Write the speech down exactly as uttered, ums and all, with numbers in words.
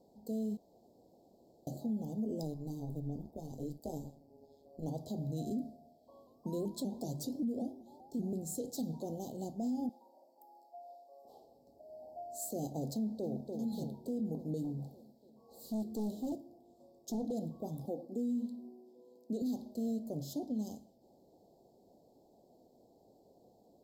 ok. Nó không nói một lời nào về món quà ấy cả. Nó thầm nghĩ, nếu cho cả chiếc nữa thì mình sẽ chẳng còn lại là bao. Sẻ ở trong tổ tổ ăn hạt kê một mình. Khi kê hết, chú bèn quẳng hộp đi. Những hạt kê còn sót lại